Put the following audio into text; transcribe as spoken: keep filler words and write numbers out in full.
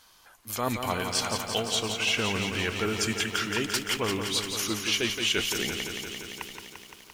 Vampires have also shown the ability to create clothes through shape-shifting.